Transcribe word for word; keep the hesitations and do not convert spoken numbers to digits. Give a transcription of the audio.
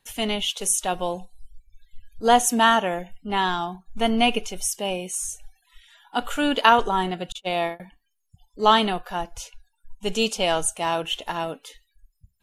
finish to stubble. Less matter, now, than negative space. A crude outline of a chair. Lino cut, the details gouged out.